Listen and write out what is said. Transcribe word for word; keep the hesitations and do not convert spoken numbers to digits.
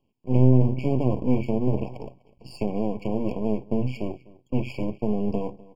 明明知道日中目了，想要找野味分食，一时不能得。